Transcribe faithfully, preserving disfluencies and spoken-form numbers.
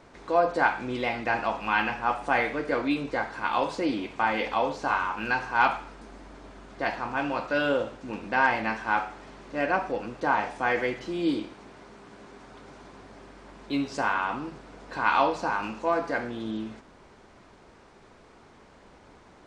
ก็จะมีแรงดันออกมานะครับไฟก็จะวิ่งจากขาเอาท์สี่ไปเอาท์สามนะครับจะทำให้มอเตอร์หมุนได้นะครับแต่ถ้าผมจ่ายไฟไปที่อินสามขาเอาท์สามก็จะมี